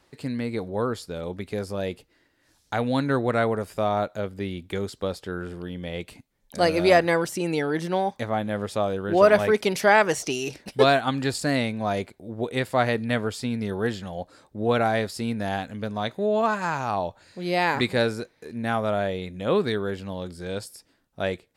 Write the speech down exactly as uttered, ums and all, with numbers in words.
It can make it worse though, because like I wonder what I would have thought of the Ghostbusters remake. Like uh, if you had never seen the original? If I never saw the original. What a like, freaking travesty. But I'm just saying, like, w- if I had never seen the original, would I have seen that and been like, wow. Yeah. Because now that I know the original exists, like,